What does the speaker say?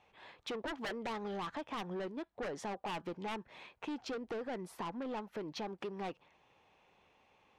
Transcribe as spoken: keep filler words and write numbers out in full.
Trung Quốc vẫn đang là khách hàng lớn nhất của rau quả Việt Nam khi chiếm tới gần sáu mươi lăm phần trăm kim ngạch.